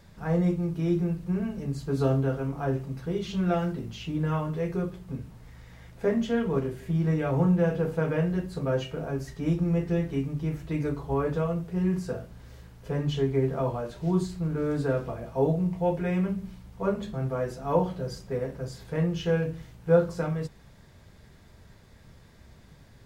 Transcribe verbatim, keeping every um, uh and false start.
einigen Gegenden, insbesondere im alten Griechenland, in China und Ägypten. Fenchel wurde viele Jahrhunderte verwendet, zum Beispiel als Gegenmittel gegen giftige Kräuter und Pilze. Fenchel gilt auch als Hustenlöser bei Augenproblemen und man weiß auch, dass der, das Fenchel wirksam ist